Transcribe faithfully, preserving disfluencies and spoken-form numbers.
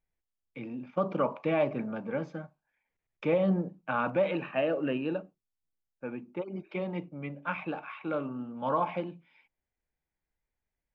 الفترة بتاعة المدرسة كان أعباء الحياة قليلة، فبالتالي كانت من أحلى أحلى المراحل.